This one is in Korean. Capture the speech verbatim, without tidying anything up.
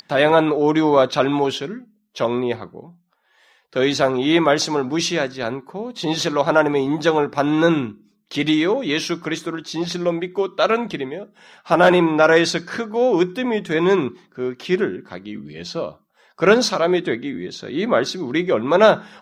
다양한 오류와 잘못을 정리하고 더 이상 이 말씀을 무시하지 않고 진실로 하나님의 인정을 받는 길이요 예수 그리스도를 진실로 믿고 따른 길이며 하나님 나라에서 크고 으뜸이 되는 그 길을 가기 위해서 그런 사람이 되기 위해서 이 말씀이 우리에게 얼마나